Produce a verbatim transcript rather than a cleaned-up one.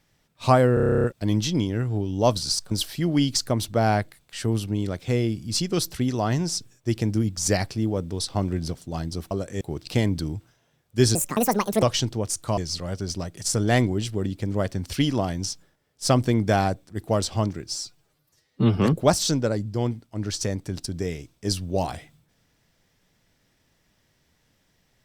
hire an engineer who loves this. In a few weeks, comes back, shows me like, hey, you see those three lines? They can do exactly what those hundreds of lines of code can do. This is this was my introduction to what Scala is, right? It's like, it's a language where you can write in three lines something that requires hundreds. Mm-hmm. The question that I don't understand till today is why.